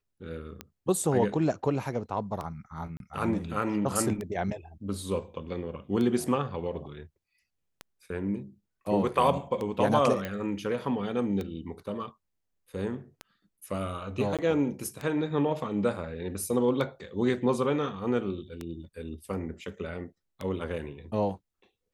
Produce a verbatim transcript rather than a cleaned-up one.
آه، بص، هو حاجه كل كل حاجه بتعبر عن عن عن عن عن الشخص اللي عن بيعملها. بالظبط، الله ينور عليك. واللي بيسمعها برضه يعني، فاهمني. اه يعني وبتعبر يعني وطبعا هتلاقي. يعني عن شريحه معينه من المجتمع، فاهم. فدي اه حاجه تستحيل ان احنا نقف عندها يعني. بس انا بقول لك وجهه نظرنا عن ال- ال- الفن بشكل عام او الاغاني يعني. اه